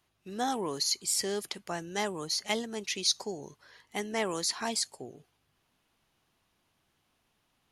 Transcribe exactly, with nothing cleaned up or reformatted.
Melrose is served by Melrose Elementary School and Melrose High School.